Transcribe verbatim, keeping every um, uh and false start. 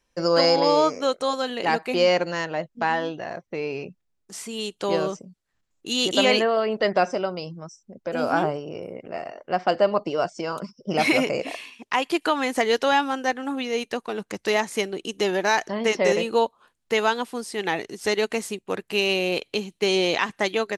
Te Todo, duele todo le- lo las que es... piernas, la Ujú. espalda, sí, Sí, yo todo. sí. Y, Yo y también el- debo intentar hacer lo mismo, sí, pero ujú. ay, eh, la, la falta de motivación y la flojera. Hay que comenzar. Yo te voy a mandar unos videitos con los que estoy haciendo y de verdad Ay, te, te chévere. digo, te van a funcionar. En serio que sí, porque este, hasta yo que